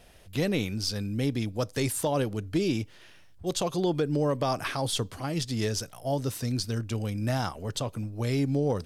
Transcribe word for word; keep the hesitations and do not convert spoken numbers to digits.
beginnings and maybe what they thought it would be. We'll talk a little bit more about how surprised he is at all the things they're doing now. We're talking way more